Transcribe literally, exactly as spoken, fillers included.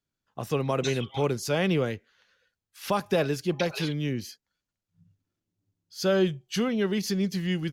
I thought it might have been important. So anyway, fuck that. Let's get back to the news. So during a recent interview with